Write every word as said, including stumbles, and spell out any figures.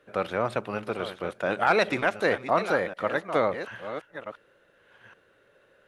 catorce, vamos a poner tu respuesta. ¡Ah, le atinaste! once, correcto.